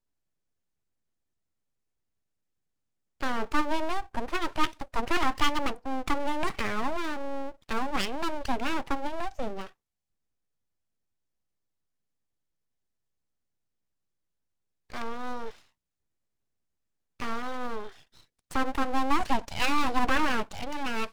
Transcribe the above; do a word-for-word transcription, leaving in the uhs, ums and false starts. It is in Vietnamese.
Ờ, công viên nước cũng khá là căng, cũng khá là căng, nhưng mà công viên nước ở um, ở Quảng Ninh thì nó là công viên nước gì nhỉ? Ờ, ờ, trong công viên nước thì kiểu do đó là kiểu như là